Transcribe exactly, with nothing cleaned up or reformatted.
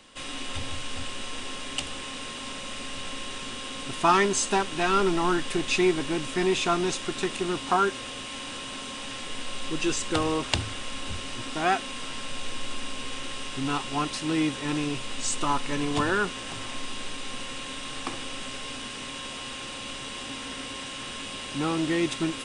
The fine step down in order to achieve a good finish on this particular part. We'll just go with that. Do not want to leave any stock anywhere. No engagement